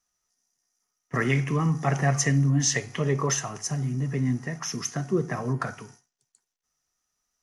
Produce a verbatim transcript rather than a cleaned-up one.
Proiektuan parte hartzen duen sektoreko saltzaile independenteak sustatu eta aholkatu.